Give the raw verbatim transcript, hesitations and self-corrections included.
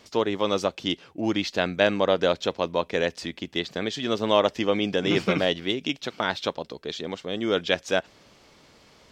sztori, van az, aki úristen benn marad, de a csapatban a keretszűkítés nem, és ugyanaz a narratíva minden évben megy végig, csak más csapatok, és ugye most már a New York Jets-el